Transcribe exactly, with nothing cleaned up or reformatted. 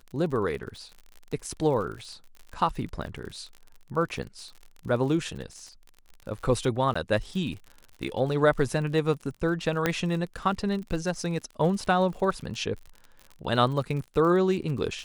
liberators, explorers, coffee planters, merchants, revolutionists of Costaguana, that he, the only representative of the third generation in a continent possessing its own style of horsemanship, went on looking thoroughly English